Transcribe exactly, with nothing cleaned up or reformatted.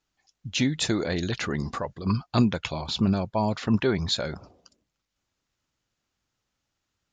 Due to a littering problem, underclassmen are barred from doing so.